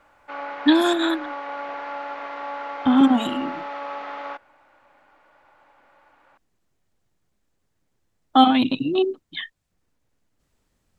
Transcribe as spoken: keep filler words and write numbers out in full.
Ay, ay.